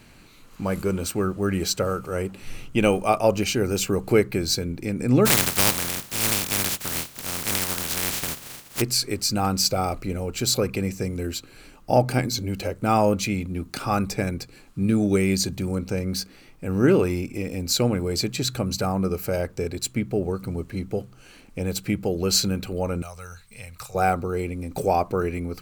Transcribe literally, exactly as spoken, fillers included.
My goodness, where where do you start, right? You know, I'll just share this real quick. Is in, in, in learning and development in any industry, um, any organization, it's it's nonstop. You know, it's just like anything. There's all kinds of new technology, new content, new ways of doing things. And really, in so many ways, it just comes down to the fact that it's people working with people, and it's people listening to one another and collaborating and cooperating with